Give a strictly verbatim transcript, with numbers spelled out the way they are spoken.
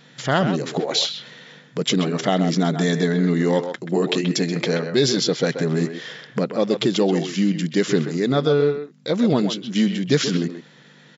family, of course. But, you know, your family's not there. They're in New York working, taking care of business effectively. But other kids always viewed you differently. And other, everyone's viewed you differently.